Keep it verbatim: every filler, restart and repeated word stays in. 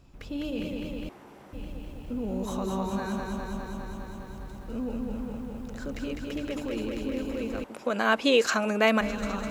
พี่หนูขอร้องนะหนูคือพี่พี่ไปคุยคุยคุยกับหัวหน้าพี่อีกครั้งหนึ่งได้ไหมคะ